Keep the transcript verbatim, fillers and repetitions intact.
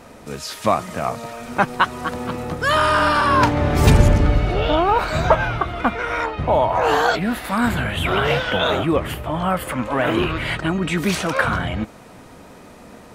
It was fucked up. Oh, your father is right, boy. You are far from ready. Now would you be so kind?